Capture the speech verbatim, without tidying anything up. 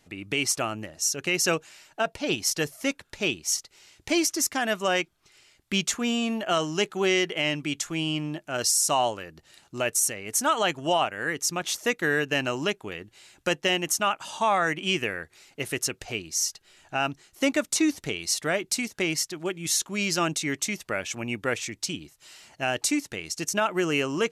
be based on this. Okay, so a paste, a thick paste. Paste is kind of like between a liquid and between a solid, let's say. It's not like water. It's much thicker than a liquid, but then it's not hard either if it's a paste. Um, think of toothpaste, right? Toothpaste, what you squeeze onto your toothbrush when you brush your teeth. Uh, toothpaste, it's not really a liquid.